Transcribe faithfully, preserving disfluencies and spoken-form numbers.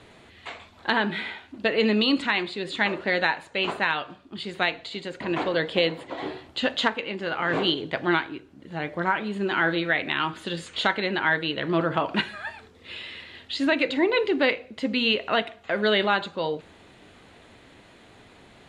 Um, but in the meantime, she was trying to clear that space out. She's like, she just kind of told her kids, ch chuck it into the R V, that we're not, like, we're not using the R V right now. So just chuck it in the R V, their motorhome. She's like, it turned into be, to be like a really logical